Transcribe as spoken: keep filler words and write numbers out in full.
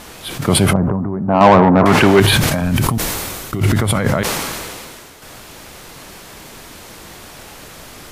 because if I don't do it now, I will never do it, and good because I. I